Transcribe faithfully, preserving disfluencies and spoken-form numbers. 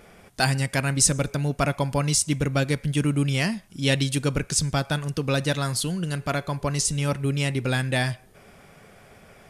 Tak hanya karena bisa bertemu para komponis di berbagai penjuru dunia, Yadi juga berkesempatan untuk belajar langsung dengan para komponis senior dunia di Belanda.